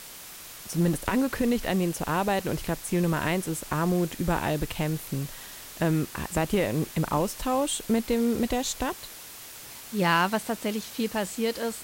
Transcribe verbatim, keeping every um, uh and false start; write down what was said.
zumindest angekündigt, an denen zu arbeiten. Und ich glaube, Ziel Nummer eins ist Armut überall bekämpfen. Ähm, seid ihr im, im Austausch mit dem, mit der Stadt? Ja, was tatsächlich viel passiert ist,